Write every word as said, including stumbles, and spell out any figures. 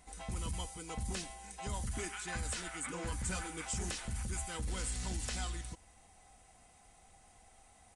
when I'm up in the booth. Y'all bitch ass niggas know I'm telling the truth. This that West Coast Cali.